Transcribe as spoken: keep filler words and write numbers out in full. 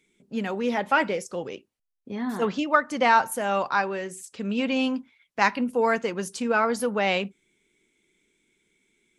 you know, we had five days school week. Yeah. So he worked it out. So I was commuting back and forth. It was two hours away.